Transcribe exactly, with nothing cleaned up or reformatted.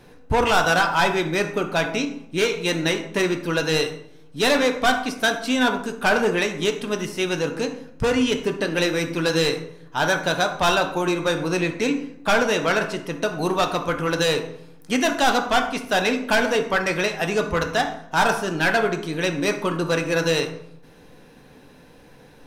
பொருளாதார ஆய்வை மேற்கோள் காட்டி ஏ என் ஐ தெரிவித்துள்ளது. எனவே பாகிஸ்தான் சீனாவுக்கு கழுதுகளை ஏற்றுமதி செய்வதற்கு பெரிய திட்டங்களை வைத்துள்ளது. அதற்காக பல கோடி ரூபாய் முதலீட்டில் கழுதை வளர்ச்சி திட்டம் உருவாக்கப்பட்டுள்ளது. இதற்காக பாகிஸ்தானில் கழுதை பண்ணைகளை அதிகப்படுத்த அரசு நடவடிக்கைகளை மேற்கொண்டு வருகிறது.